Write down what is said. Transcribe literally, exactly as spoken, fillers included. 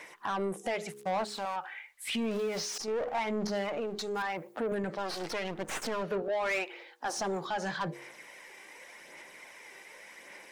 I'm thirty-four, so few years to end uh, into my premenopausal journey, but still the worry as someone who hasn't had